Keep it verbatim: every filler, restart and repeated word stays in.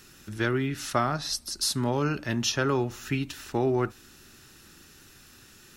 Very fast, small and shallow feet forward.